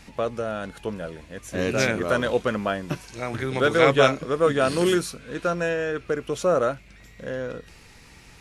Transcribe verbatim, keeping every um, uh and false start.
πάντα ανοιχτόμυαλοι. Έτσι. Έτσι, ήταν, ήταν open-minded. βέβαια, ο Για, βέβαια ο Γιαννούλης ήταν περιπτωσάρα. Ε,